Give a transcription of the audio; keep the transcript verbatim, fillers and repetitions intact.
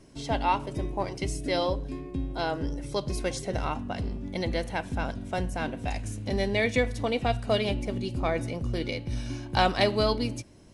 shut off, it's important to still um, flip the switch to the off button, and it does have fun, fun sound effects. And then there's your twenty-five coding activity cards included. Um, I will be